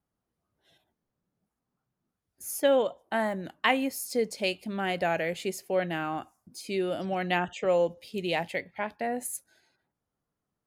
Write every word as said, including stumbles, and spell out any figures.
So, um, I used to take my daughter, she's four now, to a more natural pediatric practice.